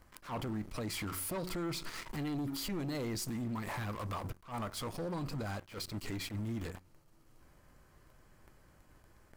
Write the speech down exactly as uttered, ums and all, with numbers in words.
how to replace your filters, and any Q and A's that you might have about the product. So hold on to that just in case you need it.